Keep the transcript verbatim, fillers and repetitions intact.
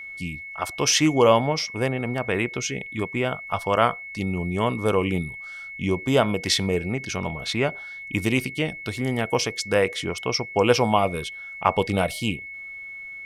Αυτό σίγουρα όμως δεν είναι μια περίπτωση η οποία αφορά την Ουνιόν Βερολίνου, η οποία με τη σημερινή της ονομασία ιδρύθηκε το χίλια εννιακόσια εξήντα έξι. Ωστόσο, πολλές ομάδες από την αρχή